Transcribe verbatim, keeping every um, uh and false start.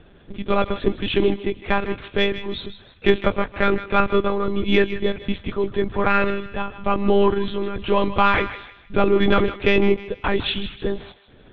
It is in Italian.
intitolato semplicemente Carrick Fergus, che è stato cantato da una miriade di artisti contemporanei, da Van Morrison a Joan Baez, da Loreena McKennitt ai Chieftains.